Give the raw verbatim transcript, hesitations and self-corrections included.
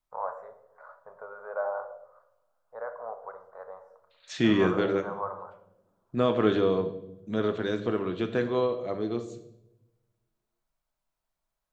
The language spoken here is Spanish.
o así. Entonces era, era como por interés. Yo Sí, es lo veía de verdad. esa forma. No, pero yo me refería, por ejemplo, yo tengo amigos